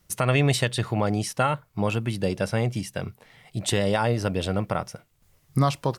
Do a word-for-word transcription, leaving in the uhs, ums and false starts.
Zastanowimy się, czy humanista może być data scientistem i czy A I zabierze nam pracę. Nasz podcast